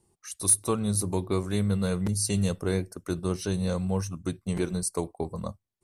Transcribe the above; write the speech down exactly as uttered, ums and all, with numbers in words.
что столь незаблаговременное внесение проекта предложения может быть неверно истолковано.